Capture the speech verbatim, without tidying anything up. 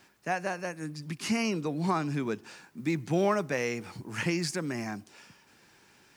that, that, that became the one who would be born a babe, raised a man,